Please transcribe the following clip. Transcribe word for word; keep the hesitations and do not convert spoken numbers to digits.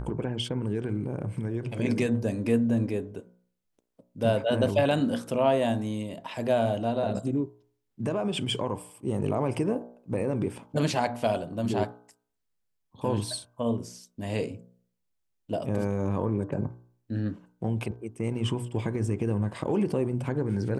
كل بلح الشام من غير ال... من غير الحاجات جميل دي. جدا جدا جدا. ده ده ده بحبها قوي. فعلا اختراع يعني، حاجة. لا لا لا. اديله. ده بقى مش مش قرف يعني، اللي عمل كده بني ادم بيفهم. ده مش عك فعلا، ده مش ب- عك. ده مش عك خالص. خالص نهائي. لا اتفق. أه هقول لك انا. مم. ممكن ايه تاني شفته حاجه زي كده وناجحه؟ قول لي طيب انت حاجه بالنسبه